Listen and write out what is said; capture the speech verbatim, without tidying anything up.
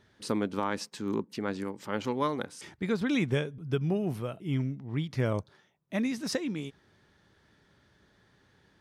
some advice to optimize your financial wellness. Because really the, the move in retail, and it's the same